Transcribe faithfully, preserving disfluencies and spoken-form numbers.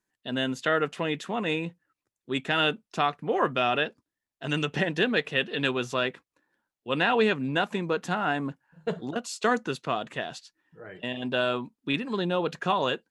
And then the start of twenty twenty, we kind of talked more about it. And then the pandemic hit, and it was like, well, now we have nothing but time. Let's start this podcast. Right. And uh, we didn't really know what to call it.